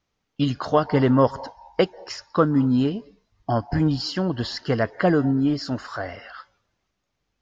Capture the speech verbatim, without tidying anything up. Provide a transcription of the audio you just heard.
Il croit qu'elle est morte excommuniée en punition de ce qu'elle a calomnié son frère.